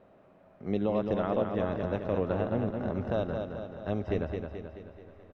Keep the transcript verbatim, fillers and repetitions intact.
من لغة العرب ذكروا لها أمثالا أمثلة